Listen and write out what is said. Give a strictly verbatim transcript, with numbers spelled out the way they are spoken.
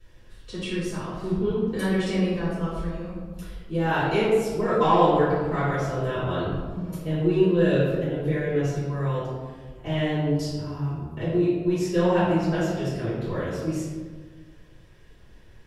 to true self and understanding God's love for you. Yeah, it's we're all a work in progress on that one. Mm-hmm. And we live in a very messy world. And um, and we, we still have these messages coming toward us. We